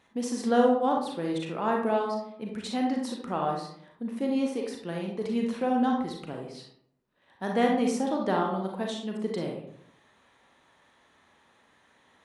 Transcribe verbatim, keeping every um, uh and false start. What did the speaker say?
Missus Lowe once raised her eyebrows in pretended surprise when Phineas explained that he had thrown up his place, and then they settled down on the question of the day.